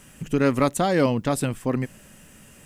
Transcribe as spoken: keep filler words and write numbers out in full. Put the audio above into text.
które wracają czasem w formie